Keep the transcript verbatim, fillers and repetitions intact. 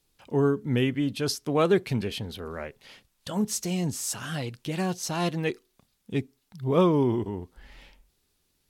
Or maybe just the weather conditions were right. Don't stay inside. Get outside and they... It, whoa.